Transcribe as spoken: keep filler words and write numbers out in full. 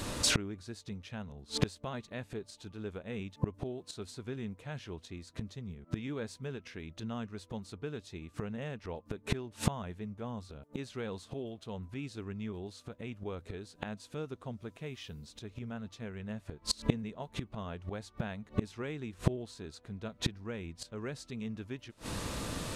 through existing channels. Despite efforts to deliver aid, reports of civilian casualties continue. The U S military denied responsibility for an airdrop that killed five in Gaza. Israel's halt on visa renewals for aid workers adds further complications to humanitarian efforts. In the occupied West Bank, Israeli forces conducted raids, arresting individuals